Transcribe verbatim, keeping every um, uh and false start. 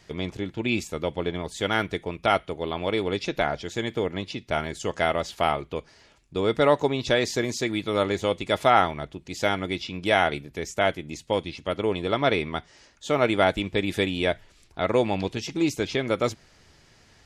Mentre il turista, dopo l'emozionante contatto con l'amorevole cetaceo, se ne torna in città nel suo caro asfalto, dove però comincia a essere inseguito dall'esotica fauna. Tutti sanno che i cinghiali, detestati e dispotici padroni della Maremma, sono arrivati in periferia. A Roma un motociclista ci è andato a